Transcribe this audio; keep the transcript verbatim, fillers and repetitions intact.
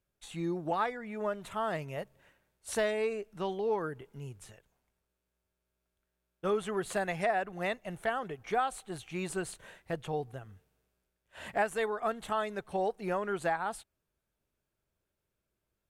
you, why are you untying it? Say, the Lord needs it. Those who were sent ahead went and found it, just as Jesus had told them. As they were untying the colt, the owners asked,